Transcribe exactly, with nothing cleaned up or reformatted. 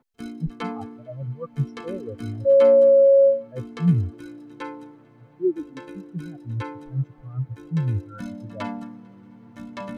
I thought that I had more control over my life than I feel that you keep the happiness depends upon the human version of that.